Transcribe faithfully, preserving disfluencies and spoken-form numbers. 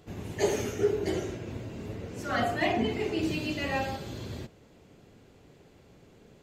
सांस भरने पे पीछे की तरफ।